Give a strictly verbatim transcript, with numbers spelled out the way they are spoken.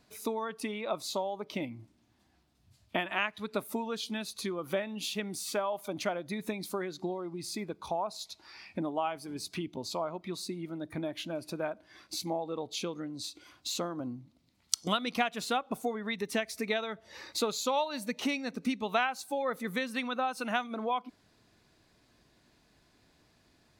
authority of Saul the king and act with the foolishness to avenge himself and try to do things for his glory, we see the cost in the lives of his people. So I hope you'll see even the connection as to that small little children's sermon. Let me catch us up before we read the text together. So Saul is the king that the people have asked for. If you're visiting with us and haven't been walking,